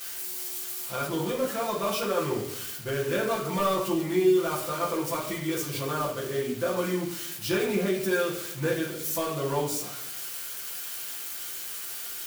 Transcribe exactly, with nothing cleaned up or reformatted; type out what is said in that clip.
אנחנו עוברים לקרב הבא שלנו, ברבע גמר טורניר להפתרת אלופת טי בי אס ראשונה ב-איי איי דאבליו, ג'יימי הייטר נגד פנדה רוסה.